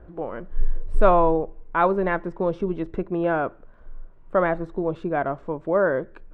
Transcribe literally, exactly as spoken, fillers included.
born. So I was in after school and she would just pick me up from after school when she got off of work.